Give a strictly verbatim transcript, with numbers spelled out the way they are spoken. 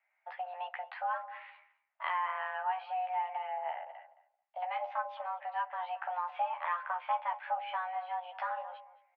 entre guillemets, que toi. Euh, ouais, j'ai eu le, le, le même sentiment que toi quand j'ai commencé, alors qu'en fait, après, au fur et à mesure du temps, je me suis